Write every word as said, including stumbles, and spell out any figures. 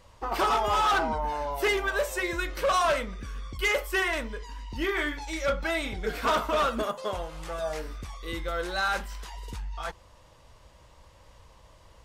Come on! Team of the season, Klein! Get in! You eat a bean! Come on! Oh no! Here you go, lads.